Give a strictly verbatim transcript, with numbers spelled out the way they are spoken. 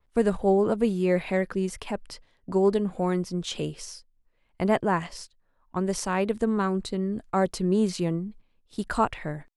For the whole of a year Heracles kept golden horns in chase, and at last, on the side of the mountain Artemision, he caught her,